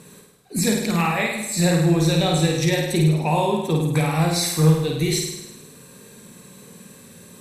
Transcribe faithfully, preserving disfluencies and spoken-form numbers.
that night there was another jetting out of gas from the distance.